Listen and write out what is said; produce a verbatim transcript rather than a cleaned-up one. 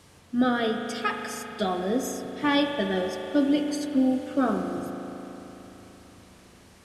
My tax dollars pay for those public school proms.